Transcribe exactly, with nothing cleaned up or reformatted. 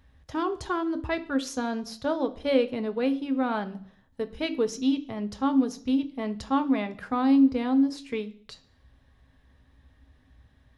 Tom Tom the piper's son stole a pig, and away he run. The pig was eat, and Tom was beat, and Tom ran crying down the street.